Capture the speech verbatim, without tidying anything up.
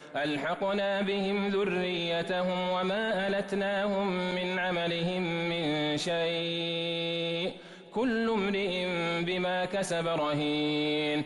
ألحقنا بهم ذريتهم وما ألتناهم من عملهم من شيء كل امرئ بما كسب رهين